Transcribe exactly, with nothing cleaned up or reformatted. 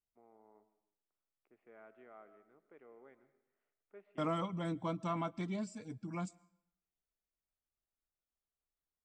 como que sea llevable, ¿no? Pero bueno, pues sí. Pero en cuanto a materias, eh, ¿tú las